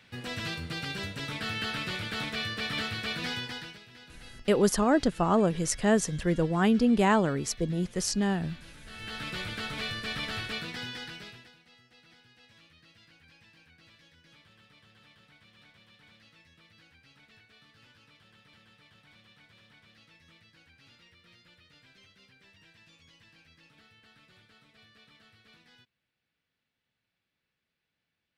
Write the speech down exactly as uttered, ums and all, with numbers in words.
It was hard to follow his cousin through the winding galleries beneath the snow.